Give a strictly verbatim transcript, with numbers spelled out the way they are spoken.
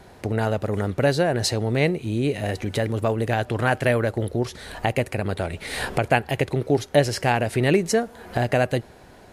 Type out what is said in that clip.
pugnada per una empresa en el seu moment i el jutjat ens va obligar a tornar a treure a concurs aquest crematori. Per tant, aquest concurs és el que ara finalitza, ha quedat